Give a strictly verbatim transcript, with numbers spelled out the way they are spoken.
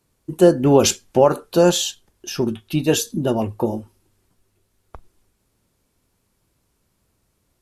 Presenta dues portes sortides de balcó.